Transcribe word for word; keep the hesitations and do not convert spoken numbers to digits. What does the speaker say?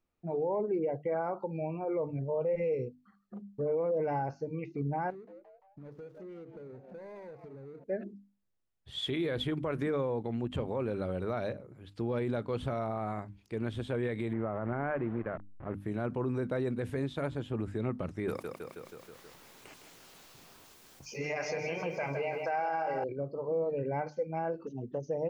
Bowl y ha quedado como uno de los mejores juegos de la semifinal. No sé si te gustó o si lo viste. Sí, ha sido un partido con muchos goles, la verdad, ¿eh? Estuvo ahí la cosa que no se sabía quién iba a ganar y mira, al final por un detalle en defensa se solucionó el partido. Sí, así mismo, y también está el otro juego del Arsenal con el P S G,